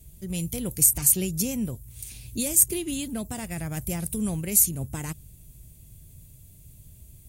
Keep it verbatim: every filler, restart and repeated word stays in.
realmente lo que estás leyendo. Y a escribir no para garabatear tu nombre, sino para